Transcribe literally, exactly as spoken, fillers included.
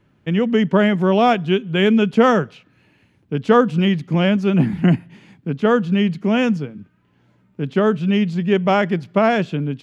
And you'll be praying for a lot in the church. The church needs cleansing. The church needs cleansing. The church needs to get back its passion. The